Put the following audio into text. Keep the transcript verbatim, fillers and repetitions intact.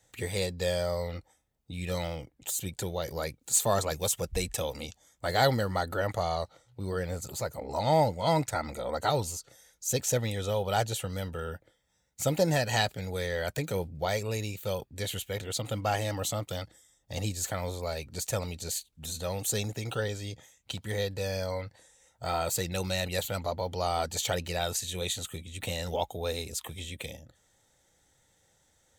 your head down. You don't speak to white, like, as far as, like, what's what they told me. Like, I remember my grandpa, we were in, it was like a long, long time ago. Like, I was six, seven years old, but I just remember something had happened where I think a white lady felt disrespected or something by him or something. And he just kind of was like, just telling me, just, just don't say anything crazy. Keep your head down. Uh, say no, ma'am, yes, ma'am, blah, blah, blah. Just try to get out of the situation as quick as you can. Walk away as quick as you can.